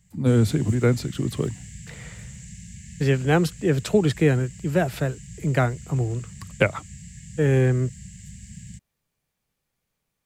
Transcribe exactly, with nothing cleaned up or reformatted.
øh, se på dit ansigtsudtryk. Altså, jeg vil nærmest, jeg vil tro, det sker i hvert fald en gang om ugen. Ja. Øhm,